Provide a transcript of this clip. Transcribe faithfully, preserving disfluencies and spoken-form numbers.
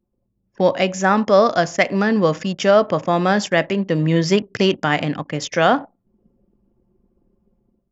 For example, a segment will feature performers rapping to music played by an orchestra.